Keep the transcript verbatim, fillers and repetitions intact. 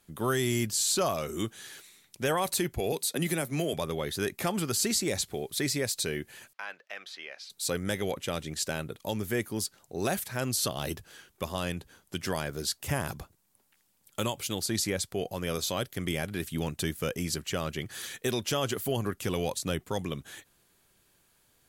Agreed. So there are two ports, and you can have more, by the way. So it comes with a C C S port, C C S two, and M C S, so megawatt charging standard, on the vehicle's left-hand side behind the driver's cab. An optional C C S port on the other side can be added if you want to for ease of charging. It'll charge at four hundred kilowatts, no problem.